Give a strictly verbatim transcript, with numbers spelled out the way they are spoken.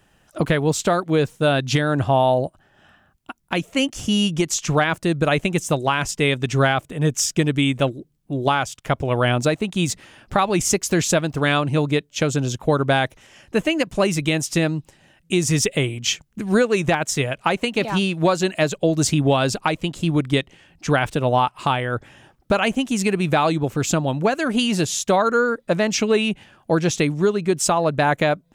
Okay, we'll start with uh, Jaren Hall. I think he gets drafted, but I think it's the last day of the draft, and it's going to be the last couple of rounds. I think he's probably sixth or seventh round. He'll get chosen as a quarterback. The thing that plays against him is his age. Really, that's it. I think if yeah. he wasn't as old as he was, I think he would get drafted a lot higher. But I think he's going to be valuable for someone. Whether he's a starter eventually or just a really good solid backup,